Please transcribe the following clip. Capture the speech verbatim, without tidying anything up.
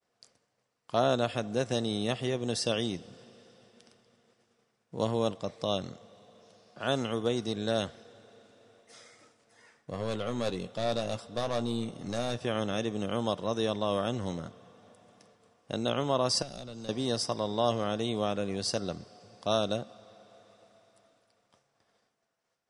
قال حدثني يحيى بن سعيد وهو القطان عن عبيد الله وهو العمري قال أخبرني نافع عن ابن عمر رضي الله عنهما أن عمر سأل النبي صلى الله عليه وعلى آله وسلم قال